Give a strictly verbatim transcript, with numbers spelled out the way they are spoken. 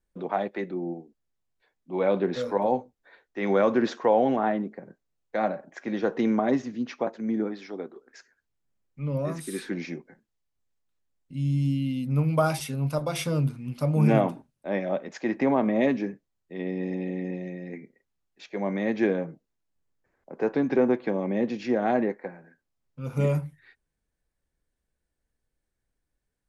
do hype do, do Elder Scrolls, é. tem o Elder Scrolls Online, cara. Cara, diz que ele já tem mais de vinte e quatro milhões de jogadores, cara. Nossa. Desde que ele surgiu, cara. E não baixa, não tá baixando, não tá morrendo. Não, é, diz que ele tem uma média, é, acho que é uma média, até tô entrando aqui, uma média diária, cara. Aham. Uhum.